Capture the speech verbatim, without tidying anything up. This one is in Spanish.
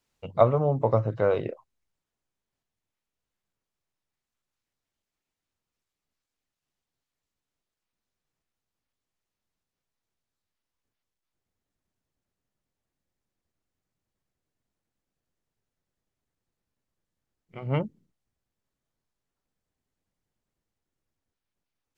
Háblame un poco acerca de ello. Ujú.